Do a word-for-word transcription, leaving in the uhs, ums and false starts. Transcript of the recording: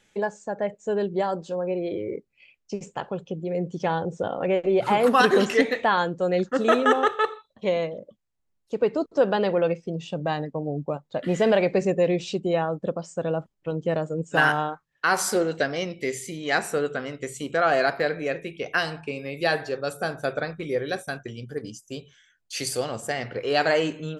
rilassatezza del viaggio, magari ci sta qualche dimenticanza, magari entri qualche... così tanto nel clima che, che poi tutto è bene quello che finisce bene comunque. Cioè, mi sembra che poi siete riusciti a oltrepassare la frontiera senza... Ma assolutamente sì, assolutamente sì, però era per dirti che anche nei viaggi abbastanza tranquilli e rilassanti gli imprevisti ci sono sempre, e avrei in,